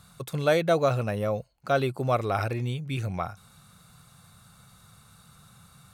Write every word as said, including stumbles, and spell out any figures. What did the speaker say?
थुनलाइ दावगाहोनायाव काली कुमार लाहारीनि बिहोमा